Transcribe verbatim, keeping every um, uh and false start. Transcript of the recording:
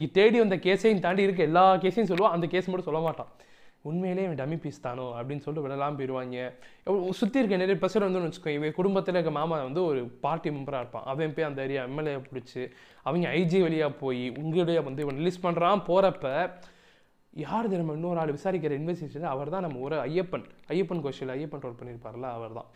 தேடி வந்த கேஸையும் தாண்டி இருக்க எல்லா கேஸையும் சொல்லுவான், அந்த கேஸ் மட்டும் சொல்ல மாட்டான். உண்மையிலே இவன் டம்மி பீஸ் தானோ அப்படின்னு சொல்லிட்டு விடலாம் போயிடுவாங்க. சுற்றி இருக்க நிறைய ப்ரெஷர் வந்து வச்சுக்கோ. இவன் குடும்பத்தில் இருக்க மாமா வந்து ஒரு பார்ட்டி மெம்பராக இருப்பான். அவன் போய் அந்த ஏரியா எம்எல்ஏ பிடிச்சி அவங்க ஐஜி வழியாக போய் உங்களுடைய வந்து இவன் ரிலீஸ் பண்ணுறான். போகிறப்ப யார் தெரியுமா இன்னொரு ஆள் விசாரிக்கிற இன்வெஸ்டிகேஷன் அவர் தான் நம்ம ஒரு ஐயப்பன் ஐயப்பன் கோஷியில் ஐயப்பன் ரோல் பண்ணியிருப்பார்ல அவர் தான்.